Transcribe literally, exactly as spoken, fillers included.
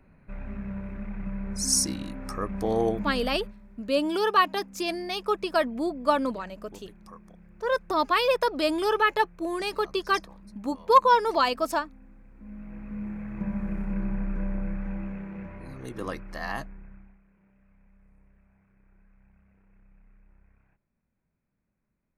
सी purple तपाईलाई बेंगलुरुबाट चेन्नईको ticket book गर्नु भनेको थिए तर तपाईले त बेंगलुरुबाट पुणेको टिकट बुक पो गर्नु भएको छ Maybe like that.